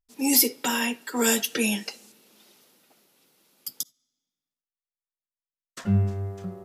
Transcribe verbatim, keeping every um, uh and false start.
Music by GarageBand.